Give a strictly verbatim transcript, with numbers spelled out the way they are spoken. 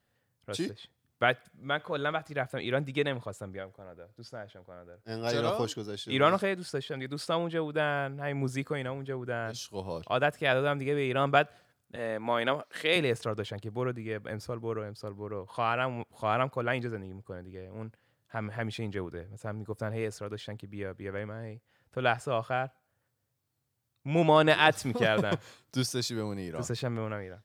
راستش. بعد من کلا وقتی رفتم ایران دیگه نمیخواستم بیام کانادا. دوست نداشتم کانادا رو. انقدر خوش گذشته. ایرانو خیلی دوست داشتم. دیگه دوستام اونجا بودن، همین موزیک و اینا اونجا بودن. عشق و حال. عادت کردم دیگه به ایران. بعد ما اینا خیلی اصرار داشتن که برو دیگه، امسال برو، امسال برو. خواهرم خواهرم کلا اینجا زندگی میکنه دیگه. اون هم همیشه اینجا بوده. مثلا میگفتن هی اصرار داشتن که بیا بیا، ولی من هی تا لحظه آخر ممانعت میکردم. دوست داشتی بمونی ایران؟ دوست داشتم بمونم ایران.